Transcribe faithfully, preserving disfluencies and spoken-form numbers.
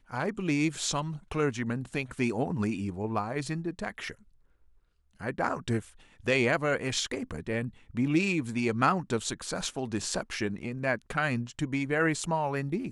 I believe some clergymen think the only evil lies in detection. I doubt if they ever escape it, and believe the amount of successful deception in that kind to be very small indeed.